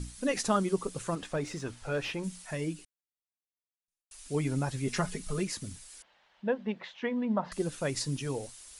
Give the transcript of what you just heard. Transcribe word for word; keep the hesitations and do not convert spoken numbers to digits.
The next time you look at the front faces of Pershing, Haig, or even that of your traffic policeman, note the extremely muscular face and jaw,